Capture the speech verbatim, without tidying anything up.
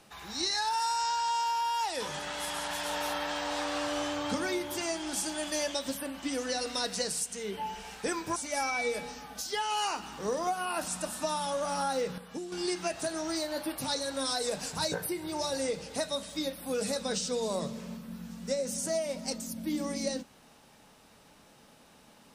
Yeah! Greetings in the name of His Imperial Majesty, Emperor Jah Rastafari, who liveth and reigneth with I and I, continually, ever faithful, ever sure. They say experience.